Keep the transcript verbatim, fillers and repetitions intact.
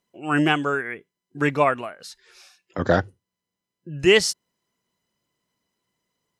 remember regardless. Okay. This